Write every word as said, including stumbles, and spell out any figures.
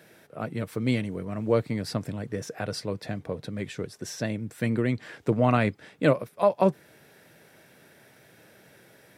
Uh, you know, for me anyway, when I'm working on something like this at a slow tempo, to make sure it's the same fingering, the one I, you know, I'll, I'll